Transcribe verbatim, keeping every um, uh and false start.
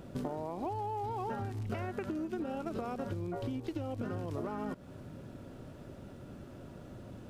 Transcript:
Oh, every groovy man I thought I do keep you jumping all around.